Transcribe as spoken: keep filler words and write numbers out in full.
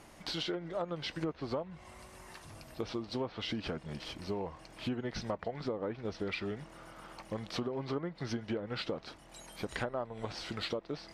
sich irgendeinen anderen Spieler zusammen. Das, sowas verstehe ich halt nicht. So, hier wenigstens mal Bronze erreichen, das wäre schön. Und zu unserer Linken sehen wir eine Stadt. Ich habe keine Ahnung, was es für eine Stadt ist.